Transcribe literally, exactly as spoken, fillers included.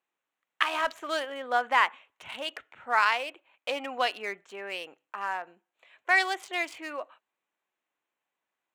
I absolutely love that. Take pride in what you're doing. Um, for our listeners who